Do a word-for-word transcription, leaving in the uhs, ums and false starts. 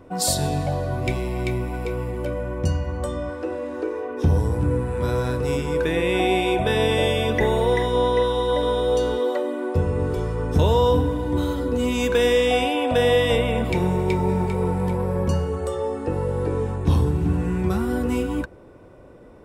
是你红满一杯美红，红满一杯美红，红满一